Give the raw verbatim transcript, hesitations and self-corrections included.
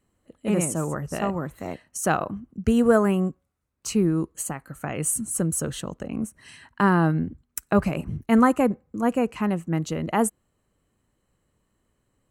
It, it is, is so worth it. So worth it. So be willing to sacrifice some social things. Um, okay. And like I, like I kind of mentioned, as